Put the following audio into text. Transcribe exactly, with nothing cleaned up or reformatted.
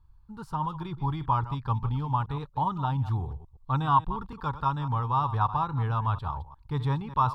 સામગ્રી પૂરી પાડતી કંપનીઓ માટે ઓનલાઈન જુઓ અને આપૂર્તિકર્તાને મળવા વ્યાપાર મેળામાં જાઓ કે જેની પાસે